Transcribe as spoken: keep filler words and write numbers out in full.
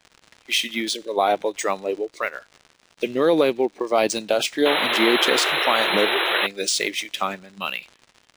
you should use a reliable drum label printer. The NeuraLabel provides industrial and G H S compliant label printing that saves you time and money.